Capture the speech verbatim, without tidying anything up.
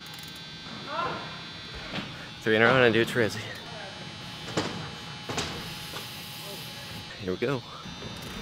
Three in a row and I do Trizzy. Here we go.